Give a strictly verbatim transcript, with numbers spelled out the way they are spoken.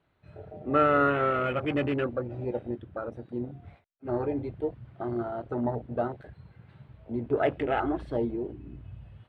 Malaki na din ang paghihirap nito para sa team. Panoorin dito ang uh, tomahawk dunk ni Dwight Ramos sa iyo.